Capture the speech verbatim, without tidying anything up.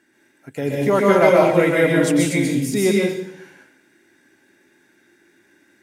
Okay, the Q R code I'll put right here on your screen so you can see it.